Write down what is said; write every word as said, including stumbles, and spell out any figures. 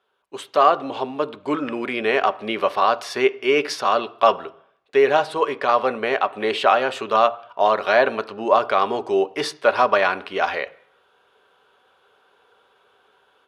استاد محمد گل نوری نے اپنی وفات سے ایک سال قبل تیرہ سو اکاون میں اپنے شائع شدہ اور غیر مطبوعہ کاموں کو اس طرح بیان کیا ہے۔